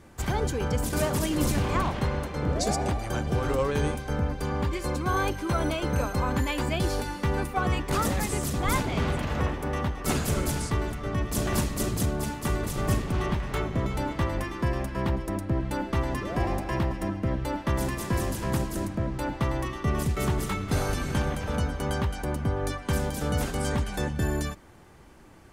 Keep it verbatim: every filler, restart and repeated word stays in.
Country desperately needs your help. Just give me my order already. Destroy Kuroneko organization before they conquer yes. this planet.